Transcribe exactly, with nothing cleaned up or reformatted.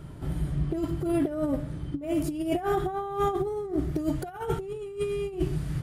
टुकड़ों में जी रहा हूँ तू कहीं